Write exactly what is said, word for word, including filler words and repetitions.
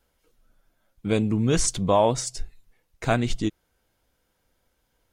Wenn du Mist baust, kann ich dir